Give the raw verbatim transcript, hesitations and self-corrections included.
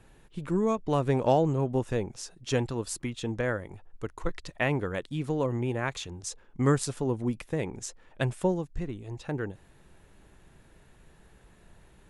He grew up loving all noble things, gentle of speech and bearing, but quick to anger at evil or mean actions, merciful of weak things, and full of pity and tenderness.